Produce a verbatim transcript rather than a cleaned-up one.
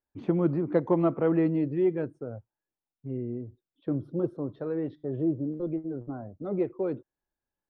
чему, в каком направлении двигаться и в чем смысл человеческой жизни, многие не знают. Многие ходят